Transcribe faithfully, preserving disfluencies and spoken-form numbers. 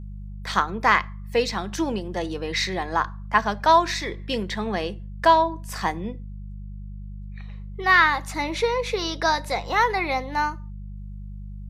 唐代非常著名的一位诗人了，他和高适并称为高岑。那岑参是一个怎样的人呢？